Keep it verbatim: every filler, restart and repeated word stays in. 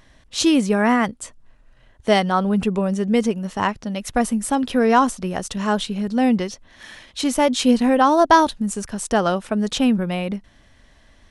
She's your aunt." Then, on Winterbourne's admitting the fact and expressing some curiosity as to how she had learned it, she said she had heard all about Missus Costello from the chambermaid.